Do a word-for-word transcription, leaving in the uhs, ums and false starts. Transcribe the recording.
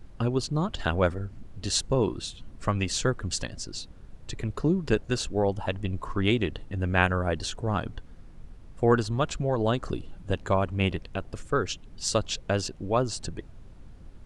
I was not, however, disposed, from these circumstances, to conclude that this world had been created in the manner I described, for it is much more likely that God made it at the first such as it was to be.